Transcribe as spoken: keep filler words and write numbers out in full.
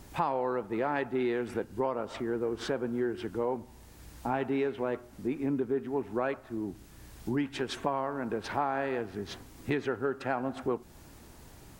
power of the ideas that brought us here those seven years ago. Ideas like the individual's right to reach as far and as high as his, his or her talents will